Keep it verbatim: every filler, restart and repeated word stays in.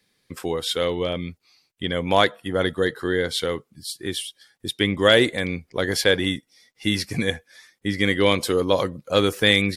for. So, um, you know, Mike, you've had a great career. So it's, it's, it's been great. And like I said, he, he's going to, he's going to go on to a lot of other things.